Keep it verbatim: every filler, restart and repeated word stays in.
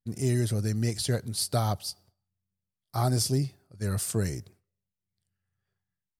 in areas where they make certain stops, honestly, they're afraid.